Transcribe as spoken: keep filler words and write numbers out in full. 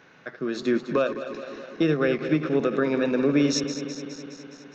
who is Duke, but either way, it could be cool to bring him in the movies.